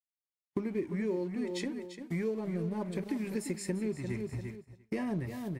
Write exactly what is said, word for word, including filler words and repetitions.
kulübe üye olduğu için üye olanlar ne yapacaktı? yüzde seksenini ödeyecekti. Yani, yani